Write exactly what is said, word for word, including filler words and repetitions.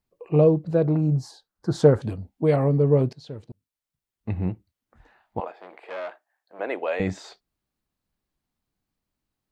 lope that leads to serfdom. We are on the road to serfdom. Mm-hmm. Well, I think uh, in many ways,